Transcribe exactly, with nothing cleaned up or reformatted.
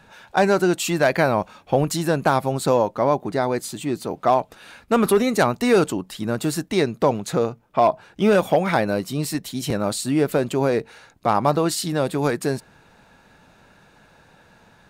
按照这个趋势来看哦，宏基正大丰收哦，搞不好股价会持续的走高。那么昨天讲的第二个主题呢，就是电动车。好，因为鸿海呢已经是提前了十月份就会把 Model C 呢就会正